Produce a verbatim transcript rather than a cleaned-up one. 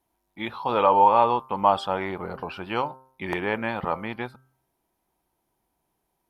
Hijo del abogado Tomás Aguirre Rosselló y de Irene Ramírez García.